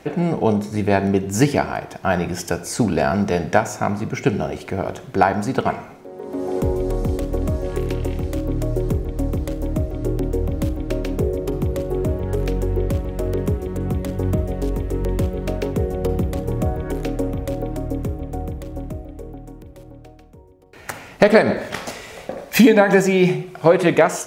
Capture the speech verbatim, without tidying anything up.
Und Sie werden mit Sicherheit einiges dazulernen, denn das haben Sie bestimmt noch nicht gehört. Bleiben Sie dran! Herr Klemm, vielen Dank, dass Sie heute Gast